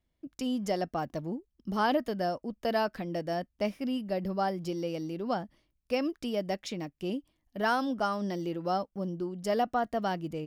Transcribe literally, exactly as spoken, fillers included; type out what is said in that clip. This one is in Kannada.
ರಾಪ್ತಿ ಜಲಪಾತವು ಭಾರತದ ಉತ್ತರಾಖಂಡದ ತೆಹ್ರಿ ಗಢವಾಲ್ ಜಿಲ್ಲೆಯಲ್ಲಿರುವ ಕೆಂಪ್ಟಿಯ ದಕ್ಷಿಣಕ್ಕೆ ರಾಮ್ ಗಾಂವ್‌ನಲ್ಲಿರುವ ಒಂದು ಜಲಪಾತವಾಗಿದೆ.